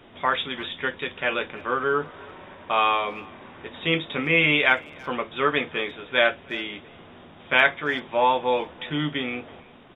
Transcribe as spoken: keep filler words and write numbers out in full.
partially restricted catalytic converter. Um, it seems to me, from observing things, is that the factory Volvo tubing